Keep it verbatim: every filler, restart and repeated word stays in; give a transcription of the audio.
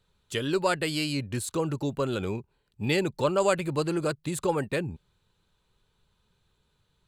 చెల్లుబాటయ్యే ఈ డిస్కౌంట్ కూపన్లను నేను కొన్న వాటికి బదులుగా తీస్కోమంటే